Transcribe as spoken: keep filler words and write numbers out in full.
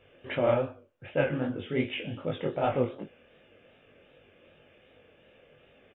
trial, a settlement was reached and Custer battled